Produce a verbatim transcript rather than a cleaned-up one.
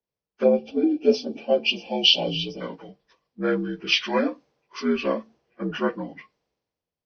There are three different types of hull sizes available, namely Destroyer, Cruiser, and Dreadnought.